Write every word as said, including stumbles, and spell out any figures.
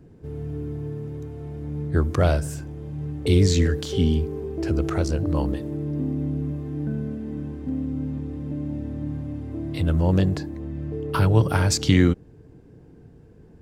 Your breath is your key to the present moment. In a moment, I will ask you